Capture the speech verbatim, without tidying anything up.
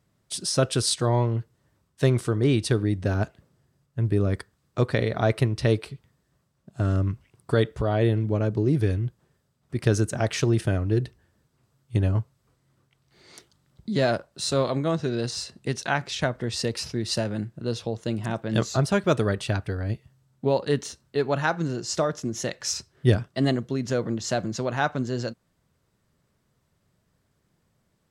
such a strong thing for me to read that and be like, okay, I can take um, great pride in what I believe in because it's actually founded, you know? Yeah, so I'm going through this. It's Acts chapter six through seven. This whole thing happens. Yep, I'm talking about the right chapter, right? Well, it's it. What happens is it starts in six. Yeah. And then it bleeds over into seven. So what happens is that